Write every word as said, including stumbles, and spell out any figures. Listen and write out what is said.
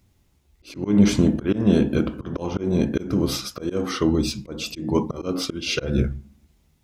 Сегодняшнее прение — это продолжение этого состоявшегося почти год назад совещания.